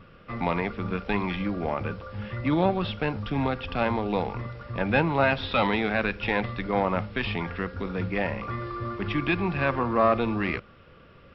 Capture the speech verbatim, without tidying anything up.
money for the things you wanted. You always spent too much time alone. And then last summer you had a chance to go on a fishing trip with the gang. But you didn't have a rod and reel.